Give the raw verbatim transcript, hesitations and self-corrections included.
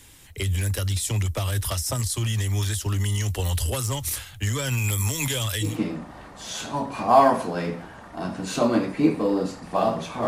Et d'une interdiction de paraître à Sainte-Soline et Mauzé-sur-le-Mignon pendant trois ans, Yuan Monga est... So powerfully uh, to so many people is the Father's heart.